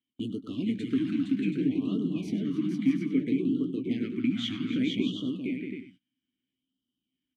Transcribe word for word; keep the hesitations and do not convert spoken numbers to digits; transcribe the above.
நீங்க காலேஜ் படிக்கிற ஆறு மாசம் கேள்விப்பட்டது அப்படி